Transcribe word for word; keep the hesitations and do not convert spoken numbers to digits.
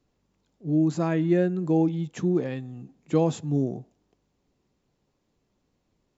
Wu Tsai Yen Goh Ee Choo and Joash Moo